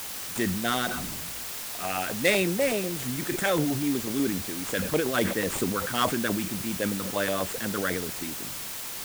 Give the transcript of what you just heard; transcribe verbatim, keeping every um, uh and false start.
did not uh, name names, you could tell who he was alluding to. He said, put it like this, so we're confident that we can beat them in the playoffs and the regular season.